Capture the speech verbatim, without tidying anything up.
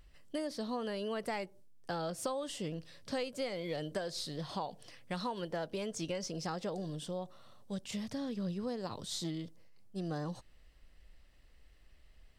那个时候呢，因为在呃搜寻推荐人的时候，然后我们的编辑跟行销就问我们说，我觉得有一位老师，你们